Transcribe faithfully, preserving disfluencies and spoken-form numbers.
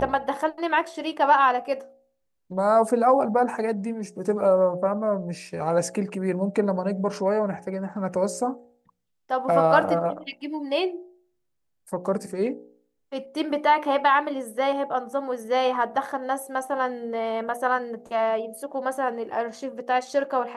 طب ما تدخلني معاك شريكة بقى على كده. ما في الاول بقى الحاجات دي مش بتبقى فاهمه، مش على سكيل كبير، ممكن لما نكبر شويه ونحتاج ان احنا نتوسع. طب وفكرت التيم آه هتجيبه منين؟ فكرت في ايه؟ التيم بتاعك هيبقى عامل ازاي؟ هيبقى نظامه ازاي؟ هتدخل ناس مثلا، آه، مثلا ك- يمسكوا مثلا الارشيف بتاع الشركة